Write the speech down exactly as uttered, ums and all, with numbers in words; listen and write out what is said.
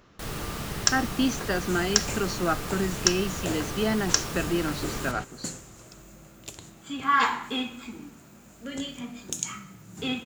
Artistas, maestros o actores gays y lesbianas perdieron sus trabajos. 지하 일 층 문이 닫힙니다.